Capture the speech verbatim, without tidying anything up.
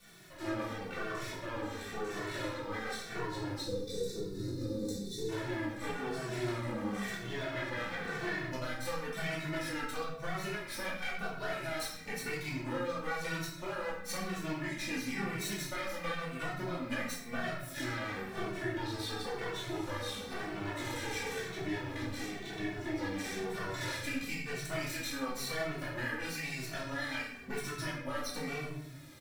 Commissioner told President Trump at the White House it's making rural residents plural. Summers will reach his yearly six thousand dollars deductible next month. Country businesses like our school bus and officially to be able to continue to do the things I need to do without to keep his twenty-six-year-old son with a rare disease alive. Mister Trump wants to move